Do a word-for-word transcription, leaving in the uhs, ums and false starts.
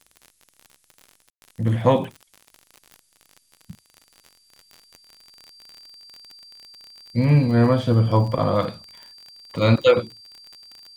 بالحب. امم هي ماشية بالحب على رأيي. طب انت